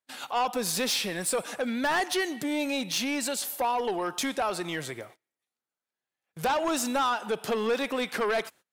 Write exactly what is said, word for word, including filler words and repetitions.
opposition. And so imagine being a Jesus follower two thousand years ago. That was not the politically correct